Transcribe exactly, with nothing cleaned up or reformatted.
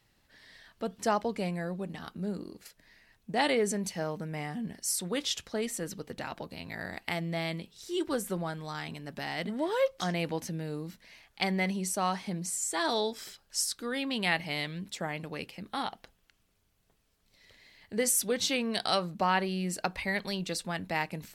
But the doppelganger would not move. That is until the man switched places with the doppelganger, and then he was the one lying in the bed. What? Unable to move. And then he saw himself screaming at him, trying to wake him up. This switching of bodies apparently just went back and